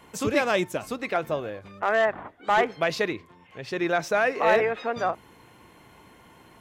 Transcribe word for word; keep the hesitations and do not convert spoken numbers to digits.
Zuria da hitza. Zutik altzaude. A ber, bai. Bai, xeri. Xeri lasai. Bai, oso ondo.